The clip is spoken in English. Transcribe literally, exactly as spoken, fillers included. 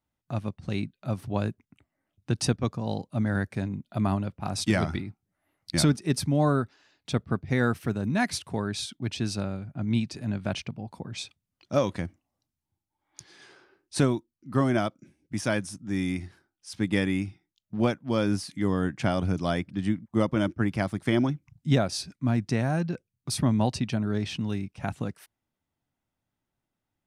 of a plate of what the typical American amount of pasta yeah. would be. Yeah. So it's it's more to prepare for the next course, which is a, a meat and a vegetable course. Oh, okay. So growing up, besides the spaghetti, what was your childhood like? Did you grow up in a pretty Catholic family? Yes. My dad was from a multi-generationally Catholic